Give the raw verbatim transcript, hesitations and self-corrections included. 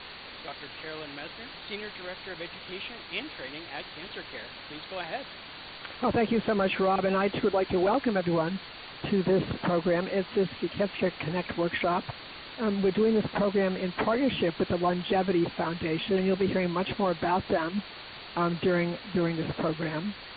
Doctor Carolyn Messner, Senior Director of Education and Training at Cancer Care. Please go ahead. Well, thank you so much, Rob, and I too would like to welcome everyone to this program. It's this Cancer Connect workshop. Um, we're doing this program in partnership with the Longevity Foundation, and you'll be hearing much more about them um, during, during this program.